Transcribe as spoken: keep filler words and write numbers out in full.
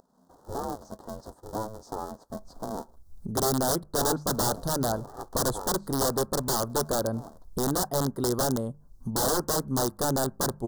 granite ਤਰਲ ਪਦਾਰਥਾਂ ਨਾਲ ਪਰਸਪਰ ਕ੍ਰਿਆ ਦੇ ਪ੍ਰਭਾਵ ਦੇ ਕਾਰਨ ਇਹਨਾਂ ਐਨਕਲੇਵਾਂ ਨੇ ਬਾਇਓਟਾਈਪ ਮਾਈਕਾ ਨਾਲ ਭਰਪੂਰ